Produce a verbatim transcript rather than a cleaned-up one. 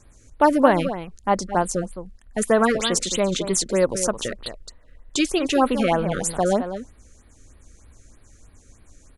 By the way, added Basil, as though anxious to change a disagreeable subject, do you think Jarvey Hale a nice fellow?